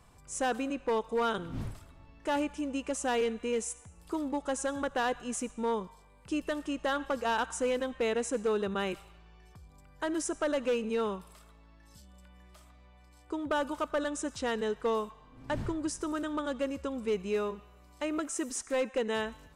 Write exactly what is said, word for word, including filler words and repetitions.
Sabi ni Pokwang, kahit hindi ka scientist, kung bukas ang mata at isip mo, kitang-kita ang pag-aaksaya ng pera sa Dolomite. Ano sa palagay nyo? Kung bago ka pa lang sa channel ko, at kung gusto mo ng mga ganitong video, ay mag-subscribe ka na